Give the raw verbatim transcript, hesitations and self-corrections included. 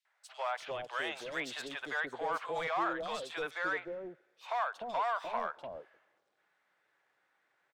gospel actually brings reaches to the very core of who we are. It goes to the very heart, our heart.